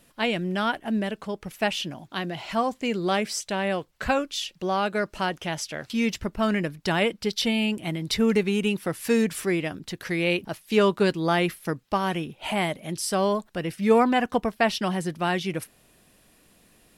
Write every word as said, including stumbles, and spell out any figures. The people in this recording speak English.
I am not a medical professional. I'm a healthy lifestyle coach, blogger, podcaster, huge proponent of diet ditching and intuitive eating for food freedom to create a feel-good life for body, head, and soul. But if your medical professional has advised you to